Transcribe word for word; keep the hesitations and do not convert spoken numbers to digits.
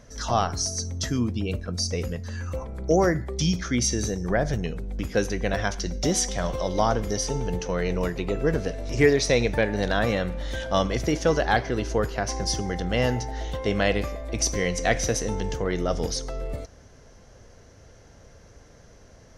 costs to the income statement, or decreases in revenue because they're going to have to discount a lot of this inventory in order to get rid of it. Here they're saying it better than I am. Um, if they fail to accurately forecast consumer demand, they might experience excess inventory levels.